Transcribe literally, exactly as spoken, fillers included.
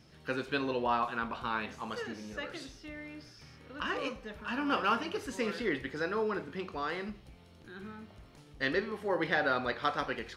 because it's been a little while and I'm behind on my Steven Universe. Second series? It looks I, a little different. I don't know. No, I think it's the same series because I know one is the Pink Lion. Uh-huh. And maybe before we had um, like Hot Topic